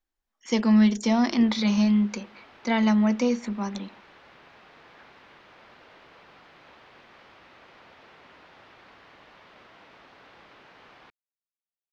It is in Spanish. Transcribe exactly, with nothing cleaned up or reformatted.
Se convirtió en regente tras la muerte de su padre.